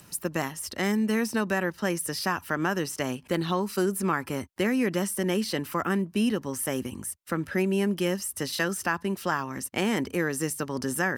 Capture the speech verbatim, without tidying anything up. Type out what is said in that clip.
It's the best, and there's no better place to shop for Mother's Day than Whole Foods Market. They're your destination for unbeatable savings, from premium gifts to show-stopping flowers and irresistible desserts.